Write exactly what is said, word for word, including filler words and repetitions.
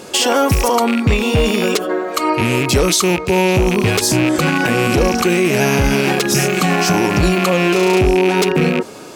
For me, need your support and your prayers. Show me my love.